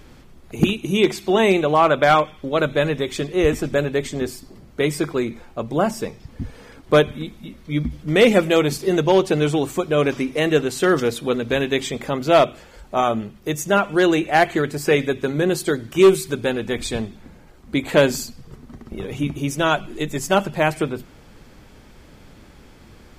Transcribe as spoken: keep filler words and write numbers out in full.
he he explained a lot about what a benediction is. A benediction is basically a blessing. But you, you may have noticed in the bulletin there's a little footnote at the end of the service when the benediction comes up. Um, it's not really accurate to say that the minister gives the benediction because you know, he, he's not. It, it's not the pastor that's